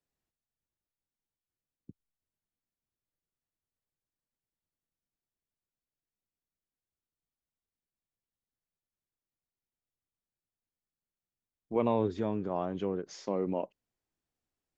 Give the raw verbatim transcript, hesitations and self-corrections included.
When I was younger, I enjoyed it so much.